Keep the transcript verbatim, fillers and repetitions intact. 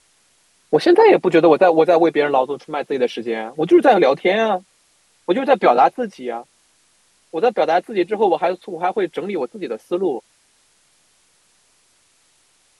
我现在也不觉得我在我在为别人劳动出卖自己的时间，我就是在聊天啊，我就是在表达自己啊。我在表达自己之后，我还我还会整理我自己的思路。